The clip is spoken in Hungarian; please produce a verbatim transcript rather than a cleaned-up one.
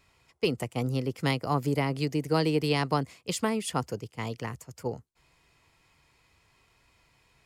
Pénteken nyílik meg a Virág Judit galériában, és május hatodikáig látható.